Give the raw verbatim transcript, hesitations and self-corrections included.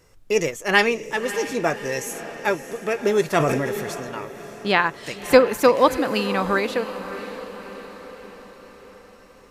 It is. And I mean, I was thinking about this, oh, but maybe we can talk about the murder first and then I'll Yeah. think. So so ultimately, you know, Horatio